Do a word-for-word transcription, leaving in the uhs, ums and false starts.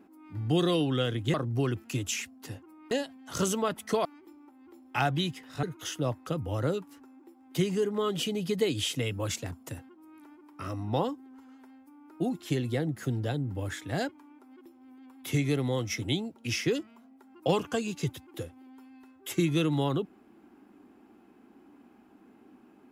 birovlarga bo'lib ketishibdi. Xizmatkor Abik har qishloqqa borib, tegirmonchinikida ishlay boshlabdi. Ammo u kelgan kundan boshlab tegirmonchining ishi orqaga ketibdi. Tegirmoni